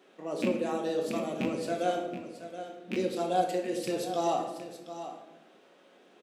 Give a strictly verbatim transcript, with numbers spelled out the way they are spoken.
الرسول عليه الصلاة والسلام في صلاة الاستسقاء